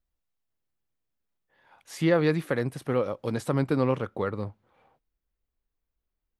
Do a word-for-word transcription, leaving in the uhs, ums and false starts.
Sí, había diferentes, pero eh, honestamente no los recuerdo.